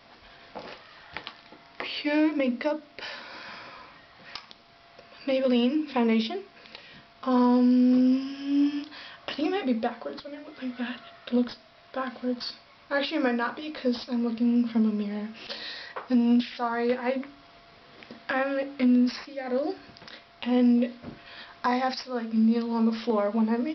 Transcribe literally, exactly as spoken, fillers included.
Pure Makeup Maybelline foundation. Um, I think it might be backwards when I look like that. It looks backwards. Actually, it might not be because I'm looking from a mirror. And sorry, I I'm in Seattle and I have to like kneel on the floor when I make